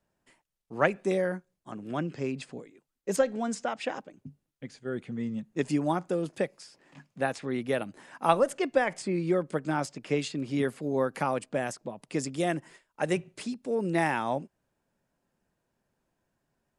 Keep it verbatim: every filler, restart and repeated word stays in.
right there on one page for you. It's like one-stop shopping. Makes it very convenient. If you want those picks, that's where you get them. Uh, let's get back to your prognostication here for college basketball, because, again, I think people now